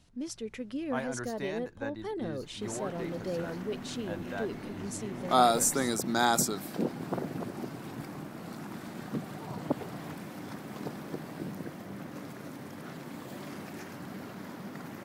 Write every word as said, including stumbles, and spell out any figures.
Mister Tregear has got in at Polpenno, she said on the day on which she and Duke could receive their Ah, uh, this thing is massive.